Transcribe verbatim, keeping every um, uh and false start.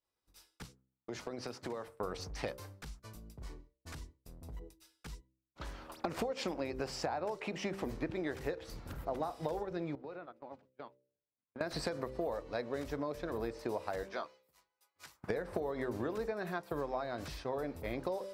Which brings us to our first tip. Unfortunately, the saddle keeps you from dipping your hips a lot lower than you would on a normal jump. And as I said before, leg range of motion relates to a higher jump. Therefore, you're really going to have to rely on shortened ankle